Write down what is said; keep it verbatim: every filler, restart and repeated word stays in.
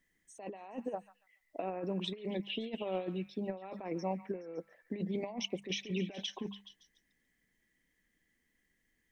salade. Euh, donc, je vais me cuire euh, du quinoa, par exemple, euh, le dimanche parce que je fais du batch cook.